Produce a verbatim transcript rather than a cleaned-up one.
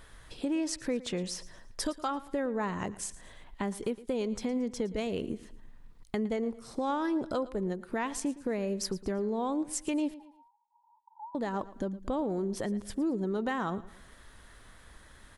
Hideous creatures took off their rags as if they intended to bathe, and then clawing open the grassy graves with their long skinny fingers, pulled out the bones and threw them about.